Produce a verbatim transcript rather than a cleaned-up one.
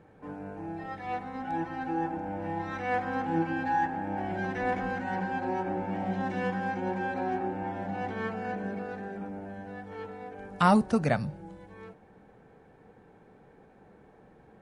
Autogram.